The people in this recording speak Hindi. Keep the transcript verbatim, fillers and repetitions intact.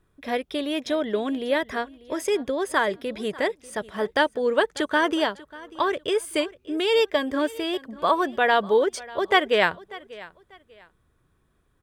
घर के लिए जो लोन लिया था उसे दो साल के भीतर सफलतापूर्वक चुका दिया और इससे मेरे कंधों से एक बहुत बड़ा बोझ उतर गया।